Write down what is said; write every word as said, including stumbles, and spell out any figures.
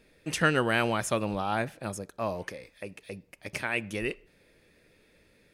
turned around when I saw them live, and I was like, oh, okay, I I, I kind of get it.